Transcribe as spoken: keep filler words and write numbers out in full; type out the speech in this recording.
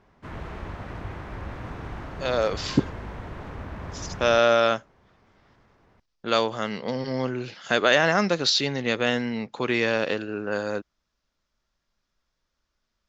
آه ف لو هنقول هيبقى يعني عندك الصين، اليابان، كوريا، ال-